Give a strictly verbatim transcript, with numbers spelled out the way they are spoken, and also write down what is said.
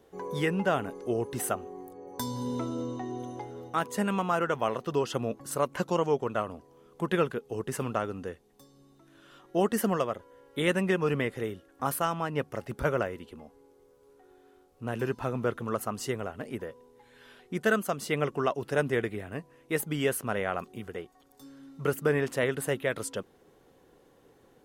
എന്താണ് ഓട്ടിസം? അച്ഛനമ്മമാരുടെ വളർത്തുദോഷമോ ശ്രദ്ധക്കുറവോ കൊണ്ടാണോ കുട്ടികൾക്ക് ഓട്ടിസം ഉണ്ടാകുന്നത്? ഓട്ടിസമുള്ളവർ ഏതെങ്കിലും ഒരു മേഖലയിൽ അസാമാന്യ പ്രതിഭകളായിരിക്കുമോ? നല്ലൊരു ഭാഗം പേർക്കുമുള്ള സംശയങ്ങളാണ് ഇത്. ഇത്തരം സംശയങ്ങൾക്കുള്ള ഉത്തരം തേടുകയാണ് എസ് ബി എസ് മലയാളം ഇവിടെ. ബ്രിസ്ബനിൽ ചൈൽഡ് സൈക്യാട്രിസ്റ്റും